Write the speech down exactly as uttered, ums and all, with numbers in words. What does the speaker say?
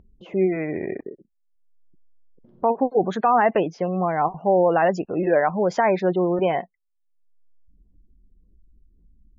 去，包括我不是刚来北京嘛，然后来了几个月，然后我下意识的就有点